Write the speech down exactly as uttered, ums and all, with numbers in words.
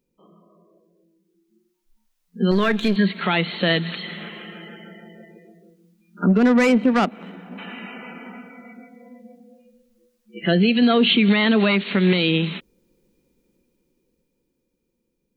The Lord Jesus Christ said, I'm going to raise her up. Because even though she ran away from me,